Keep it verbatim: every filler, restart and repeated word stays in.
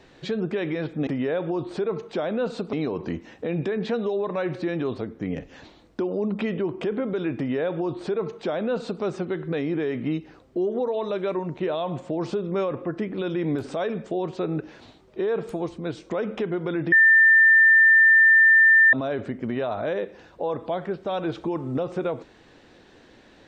के अगेंस्ट नहीं है, वो सिर्फ चाइना से नहीं होती, इंटेंशंस ओवरनाइट चेंज हो सकती हैं। तो उनकी जो कैपेबिलिटी है वो सिर्फ चाइना स्पेसिफिक नहीं रहेगी, ओवरऑल अगर उनकी आर्म्ड फोर्सेस में और particularly missile force and air force में स्ट्राइक कैपेबिलिटी हमारी फिक्रिया है, और पाकिस्तान इसको न सिर्फ